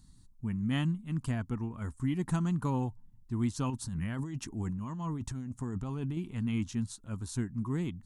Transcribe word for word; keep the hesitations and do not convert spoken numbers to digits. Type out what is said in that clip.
When men in capital are free to come and go, there results an average or normal return for ability and agents of a certain grade.